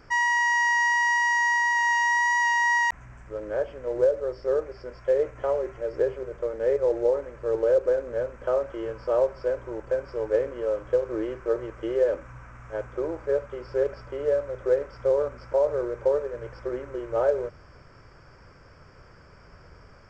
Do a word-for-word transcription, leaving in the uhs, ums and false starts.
The National Weather Service's State College has issued a tornado warning for Lebanon County in south central Pennsylvania until three thirty p m At two fifty-six p m a great storm spotter reported an extremely violent